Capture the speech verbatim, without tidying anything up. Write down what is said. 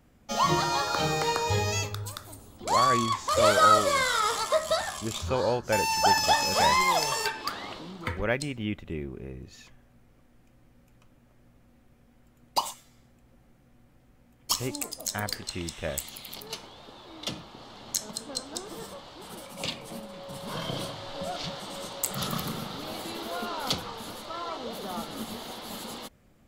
Why are you so old? You're so old that it's ridiculous. Okay. What I need you to do is take aptitude test.